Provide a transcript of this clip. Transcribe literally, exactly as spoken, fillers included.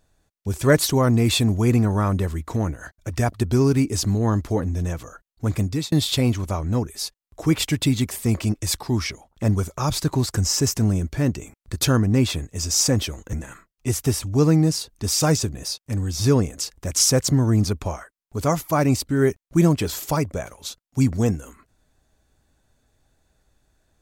With threats to our nation waiting around every corner, adaptability is more important than ever. When conditions change without notice, quick strategic thinking is crucial. And with obstacles consistently impending, determination is essential in them. It's this willingness, decisiveness, and resilience that sets Marines apart. With our fighting spirit, we don't just fight battles, we win them.